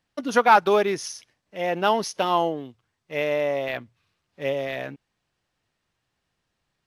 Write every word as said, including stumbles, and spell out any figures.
quando os jogadores é, não estão... É, é,